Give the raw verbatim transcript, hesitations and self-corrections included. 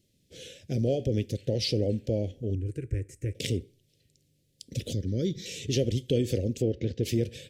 Am Abend mit der Taschenlampe unter der Bettdecke. Der Karl May ist aber heute auch verantwortlich dafür,